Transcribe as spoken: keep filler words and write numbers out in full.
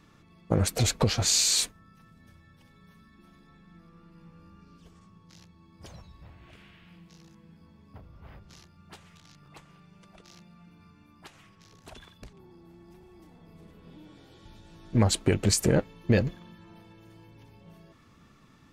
para nuestras cosas. Más piel prístina. Bien.